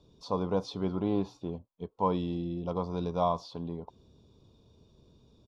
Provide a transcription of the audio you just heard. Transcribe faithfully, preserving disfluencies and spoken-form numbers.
so dei prezzi per i turisti e poi la cosa delle tasse lì.